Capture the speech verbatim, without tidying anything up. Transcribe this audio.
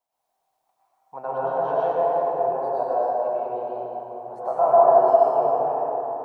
Мы должны